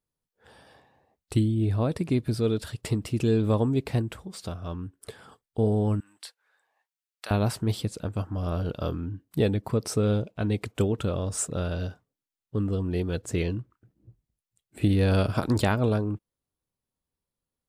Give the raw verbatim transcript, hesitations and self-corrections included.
Die heutige Episode trägt den Titel »Warum wir keinen Toaster haben«. Und da lass mich jetzt einfach mal ähm, ja eine kurze Anekdote aus äh, unserem Leben erzählen. Wir hatten jahrelang